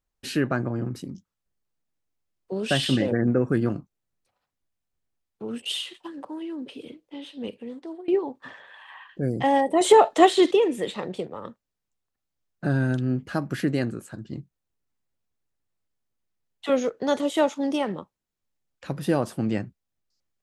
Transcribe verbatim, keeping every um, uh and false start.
是办公用品，不是，但是每个人都会用。不是办公用品，但是每个人都会用。对，呃，它需要，它是电子产品吗？嗯，它不是电子产品。就是那它需要充电吗？它不需要充电。